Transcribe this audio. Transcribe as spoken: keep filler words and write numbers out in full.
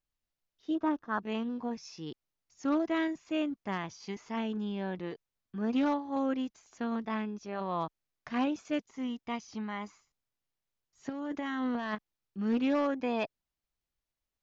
日高弁護士相談センター主催による無料法律相談所を開設いたします。相談は無料で